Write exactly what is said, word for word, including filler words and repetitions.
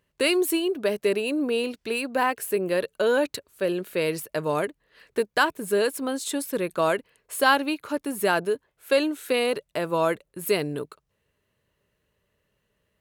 تٔمۍ زیٖنۍ بہترین میل پلے بیک سنگر ٲٹھ فلم فیئر ایوارڈ تہٕ تَتھ زٲژ منٛز چھُس رِکارڈ ساروِی کھۄتہٕ زیادٕ فلم فیئر ایوارڈ زیننُک۔